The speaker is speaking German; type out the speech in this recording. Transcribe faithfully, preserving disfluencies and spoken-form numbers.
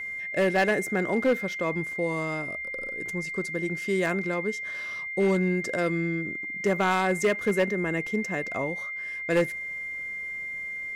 Äh, leider ist mein Onkel verstorben vor, jetzt muss ich kurz überlegen, vier Jahren, glaube ich. Und ähm, der war sehr präsent in meiner Kindheit auch, weil er